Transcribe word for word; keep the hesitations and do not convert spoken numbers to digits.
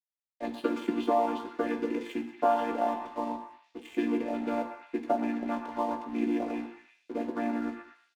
And so she was always afraid that if she tried alcohol, that she would end up becoming an alcoholic immediately. So they ran her